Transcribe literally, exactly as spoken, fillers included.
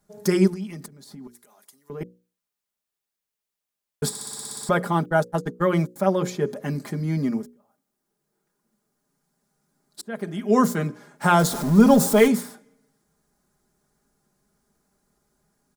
daily intimacy with God. Can you relate? By contrast, has a growing fellowship and communion with God. Second, the orphan has little faith